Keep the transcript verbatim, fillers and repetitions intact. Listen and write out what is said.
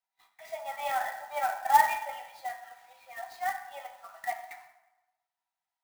Se añadieron radio y televisión, refrigeración y electromecánica.